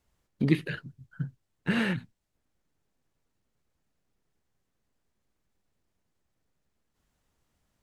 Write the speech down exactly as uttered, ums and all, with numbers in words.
دي في